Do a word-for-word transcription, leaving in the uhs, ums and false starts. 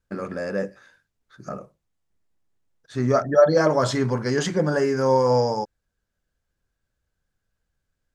Me los leeré. Sí, claro. Sí, yo, yo haría algo así, porque yo sí que me he leído.